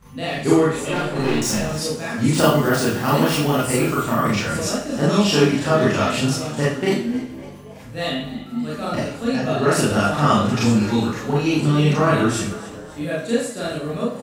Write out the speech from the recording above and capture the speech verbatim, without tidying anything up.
Next, George, you tell Progressive how much you want to pay for car insurance, and they'll show you coverage options that fit. Then, click on the claim button. Progressive dot com to join the over twenty-eight million drivers. You have just done a remote